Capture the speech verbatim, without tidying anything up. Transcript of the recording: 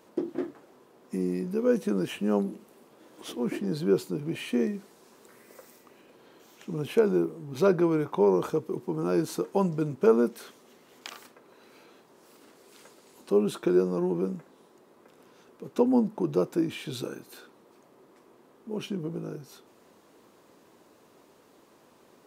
И давайте начнем с очень известных вещей. Что вначале в заговоре Кораха упоминается Он бен Пелет, тоже с колена Рувен. Потом он куда-то исчезает. Может, не упоминается.